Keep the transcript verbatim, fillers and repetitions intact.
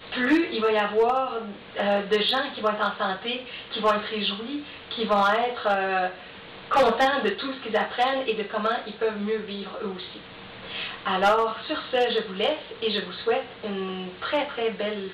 plus il va y avoir euh, de gens qui vont être en santé, qui vont être réjouis, qui vont être euh, contents de tout ce qu'ils apprennent et de comment ils peuvent mieux vivre eux aussi. Alors, sur ce, je vous laisse et je vous souhaite une très très belle